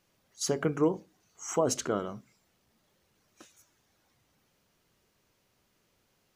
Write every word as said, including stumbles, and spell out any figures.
second row, first column.